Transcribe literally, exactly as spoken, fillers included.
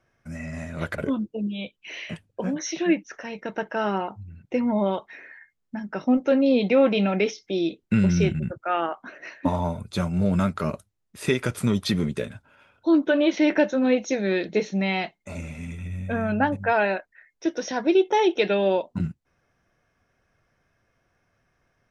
ねえ、わかる。本当に。面白い使い方か。でも、なんか本当に料理のレシピうん。教えてうん。とか、ああ、じゃあもうなんか、生活の一部みたいな。本当に生活の一部ですね。えうん、なんえ、か、ちょっと喋りたいけど、うん。